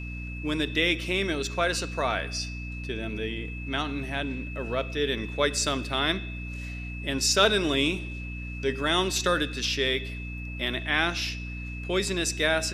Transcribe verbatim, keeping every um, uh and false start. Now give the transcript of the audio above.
When the day came, it was quite a surprise to them. The mountain hadn't erupted in quite some time, and suddenly the ground started to shake, and ash, poisonous gas